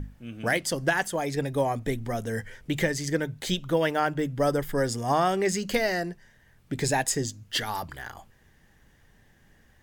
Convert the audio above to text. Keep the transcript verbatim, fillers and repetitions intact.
Mm-hmm. Right? So that's why he's going to go on Big Brother, because he's going to keep going on Big Brother for as long as he can, because that's his job now.